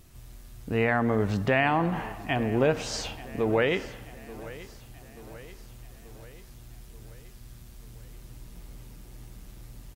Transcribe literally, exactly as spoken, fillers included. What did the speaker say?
The air moves down and lifts the weight.